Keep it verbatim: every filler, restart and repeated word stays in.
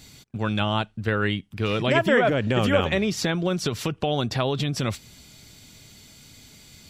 were not very good. Like not if very you have, good. No, if you no. have any semblance of football intelligence in a